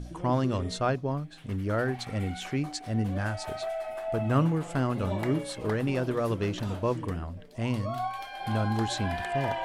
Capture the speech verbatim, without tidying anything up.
crawling on sidewalks, in yards, and in streets, and in masses. But none were found on roofs or any other elevation above ground, and none were seen to fall.